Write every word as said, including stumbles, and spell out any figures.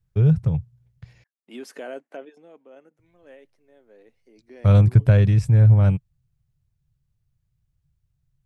Burton. E os caras estavam esnobando do moleque, né, velho? Falando que o Tyrese não ia arrumar